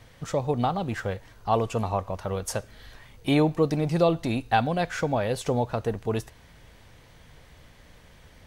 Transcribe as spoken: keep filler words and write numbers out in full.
সহ নানা বিষয়ে আলোচনা হওয়ার কথা রয়েছে। ইউ প্রতিনিধি দলটি এমন এক সময়ে শ্রম খাতের পরিস্থিতি